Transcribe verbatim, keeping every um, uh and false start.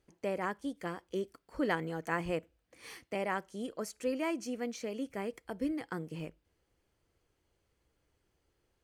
तैराकी का एक खुला न्योता है। तैराकी ऑस्ट्रेलियाई जीवन शैली का एक अभिन्न अंग है।